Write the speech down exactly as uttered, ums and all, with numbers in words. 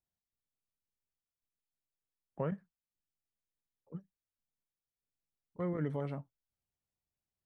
Ouais, ouais, ouais, ouais, le vrai genre.